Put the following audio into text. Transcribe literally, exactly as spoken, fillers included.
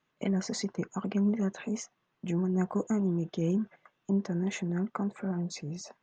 est la société organisatrice du Monaco Anime Game International Conferences.